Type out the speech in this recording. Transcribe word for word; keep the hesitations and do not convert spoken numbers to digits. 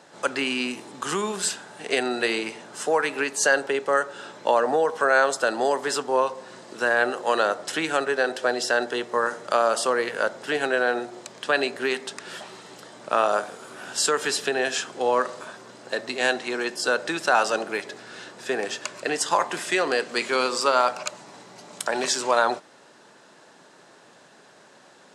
The grooves in the forty grit sandpaper are more pronounced and more visible than on a three hundred twenty sandpaper, uh, sorry, a three hundred twenty grit uh, surface finish, or at the end here it's a two thousand grit finish. And it's hard to film it because, uh, and this is what I'm